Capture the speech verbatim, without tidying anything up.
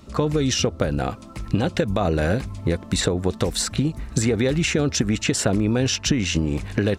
Kowe i Chopina. Na te bale, jak pisał Wotowski, zjawiali się oczywiście sami mężczyźni, lecz